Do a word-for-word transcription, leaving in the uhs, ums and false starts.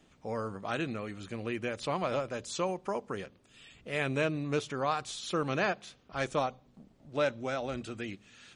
Or I didn't know he was going to lead that psalm. I thought that's so appropriate. And then Mister Ott's sermonette, I thought, led well into the